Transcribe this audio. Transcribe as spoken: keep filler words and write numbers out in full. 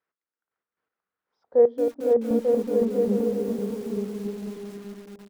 скажи скажи скажи